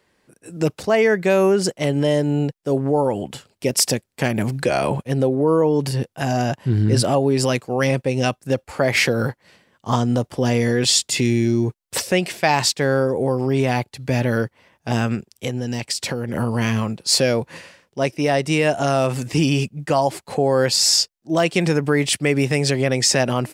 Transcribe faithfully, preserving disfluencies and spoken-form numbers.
the player goes and then the world gets to kind of go. And the world uh, mm-hmm. is always like ramping up the pressure on the players to think faster or react better um, in the next turn around. So like the idea of the golf course, like Into the Breach, maybe things are getting set on